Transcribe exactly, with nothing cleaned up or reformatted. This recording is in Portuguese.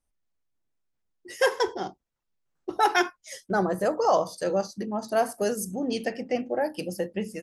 Não, mas eu gosto. Eu gosto de mostrar as coisas bonitas que tem por aqui. Você precisa